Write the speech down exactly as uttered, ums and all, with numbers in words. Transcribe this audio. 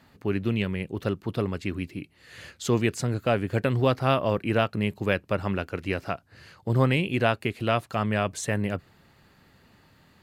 पूरी दुनिया में उथल पुथल मची हुई थी। सोवियत संघ का विघटन हुआ था और इराक ने कुवैत पर हमला कर दिया था। उन्होंने इराक के खिलाफ कामयाब सैन्य